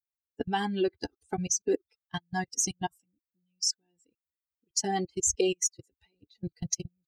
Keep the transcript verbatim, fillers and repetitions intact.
The man looked up from his book and, noticing nothing newsworthy, returned his gaze to the page and continued.